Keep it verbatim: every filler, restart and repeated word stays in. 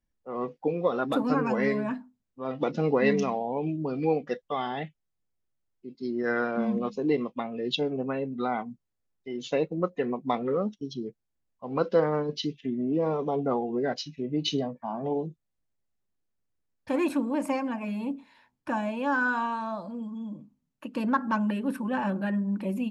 Ờ, cũng gọi là bạn Chúng thân là của người em. á. Vâng, bạn thân của Ừ. em nó mới mua một cái tòa ấy, thì, thì ờ, Ừ. nó sẽ để mặt bằng đấy cho em nếu mà em làm, thì sẽ không mất tiền mặt bằng nữa, thì chỉ còn mất ờ, chi phí ờ, ban đầu với cả chi phí duy trì hàng tháng thôi. Thế thì chú phải xem là cái cái ờ, cái cái mặt bằng đấy của chú là ở gần cái gì.